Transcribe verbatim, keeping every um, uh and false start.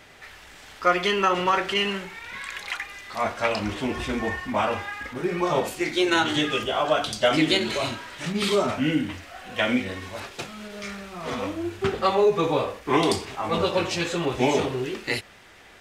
Каргина Маркин. Kalau musuh sembuh baru. Beri mau. Kirkina. Itu Jawa jamin. Jamin gua. Hmm. Jamin. Ah mau berapa? Hmm. Apa kau cek semua?